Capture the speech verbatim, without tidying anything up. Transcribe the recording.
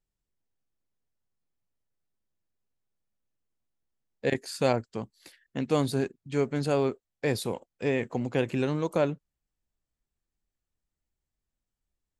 Exacto. Entonces, yo he pensado eso, eh, como que alquilar un local.